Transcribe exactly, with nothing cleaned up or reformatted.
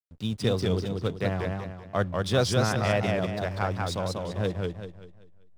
details that was put down are just not adding up to how you saw the hood.